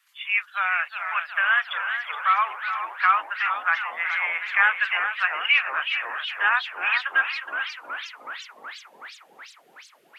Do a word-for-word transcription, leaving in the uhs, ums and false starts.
importante, principal, causa legislativa, casa legislativa da vida da